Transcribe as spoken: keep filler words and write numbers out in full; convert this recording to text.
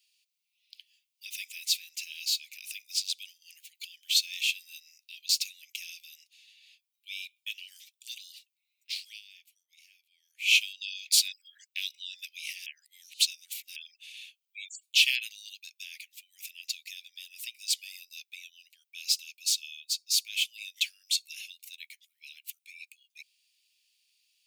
I think that's fantastic. I think this has been a wonderful conversation, and I was telling Kevin, we, in our little drive where we have our show notes and our outline that we had, our arms in there for them, we've chatted a little bit back and forth, and I told Kevin, man, I think this may end up being one of our best episodes, especially in terms of the help that it can provide for people.